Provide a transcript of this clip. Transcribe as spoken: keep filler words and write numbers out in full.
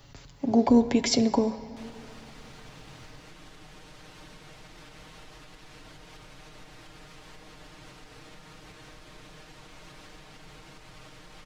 гугл пиксель го